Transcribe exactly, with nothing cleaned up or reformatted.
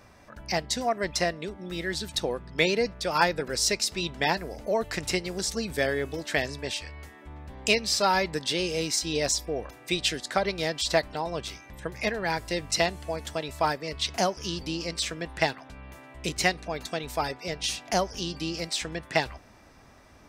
and two hundred ten newton meters of torque mated to either a six-speed manual or continuously variable transmission. Inside, the J A C S four features cutting-edge technology from interactive ten point two five inch L E D instrument panel, a ten point two five inch L E D instrument panel,